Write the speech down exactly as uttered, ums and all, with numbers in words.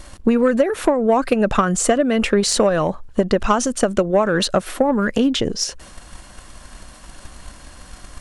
We were therefore walking upon sedimentary soil, the deposits of the waters of former ages.